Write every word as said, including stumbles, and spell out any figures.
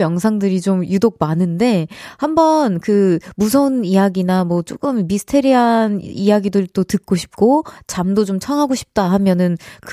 영상들이 좀 유독 많은데 한번 그 무서운 이야기나 뭐 조금 미스테리한 이야기들도 듣고 싶고 잠도 좀 청하고 싶다 하면은